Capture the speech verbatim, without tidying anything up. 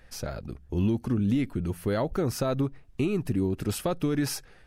O lucro líquido foi alcançado, entre outros fatores,